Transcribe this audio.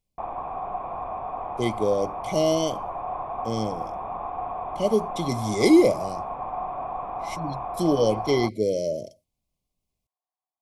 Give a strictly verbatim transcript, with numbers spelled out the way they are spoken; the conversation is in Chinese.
这个他，嗯，他的这个爷爷啊，是做这个